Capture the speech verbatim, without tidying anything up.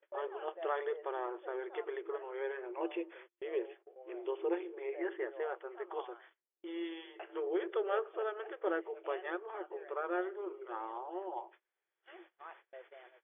algunos trailers para saber qué película me voy a ver en la noche. Y ves, en dos horas y media se hace bastante cosas. Y lo voy a tomar solamente para acompañarnos a comprar algo. No.